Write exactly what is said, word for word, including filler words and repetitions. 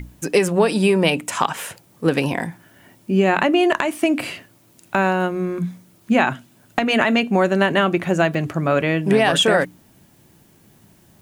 is what you make tough living here. Yeah, I mean, I think, um, yeah. I mean, I make more than that now because I've been promoted. Yeah, sure. There.